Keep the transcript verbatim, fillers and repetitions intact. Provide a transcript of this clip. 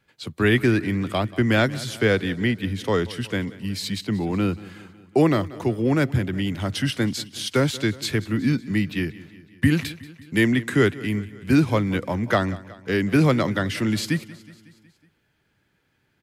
så breakede en ret bemærkelsesværdig mediehistorie i Tyskland i sidste måned. Under coronapandemien har Tysklands største tabloidmedie Bild nemlig kørt en vedholdende omgang, en vedholdende omgang journalistik